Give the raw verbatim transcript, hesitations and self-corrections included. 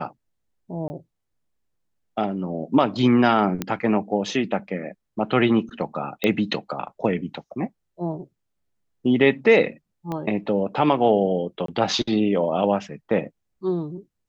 た。おあの、まあ、銀杏、タケノコ、椎茸、まあ、鶏肉とか、エビとか、小エビとかね。うん、入れて、はい、えっと、卵と出汁を合わせて、うん、